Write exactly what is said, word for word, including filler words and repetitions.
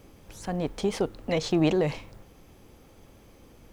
สนิทที่สุดในชีวิตเลย